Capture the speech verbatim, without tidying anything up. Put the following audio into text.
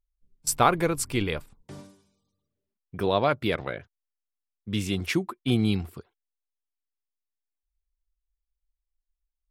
Старгородский лев. Глава первая. Безенчук и нимфы.